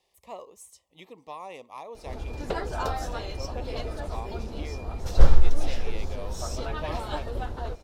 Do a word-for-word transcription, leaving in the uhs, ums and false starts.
coast. You can buy them. I was actually there's coffee here in San Diego.